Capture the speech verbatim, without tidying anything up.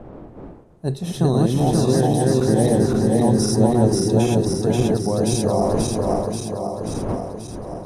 Additionally, most songs created on the edition were